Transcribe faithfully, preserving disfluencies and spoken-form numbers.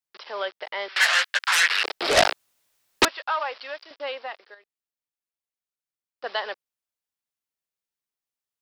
until, like, the end of the party. Yeah. Which, oh, I do have to say that Gertie said that in a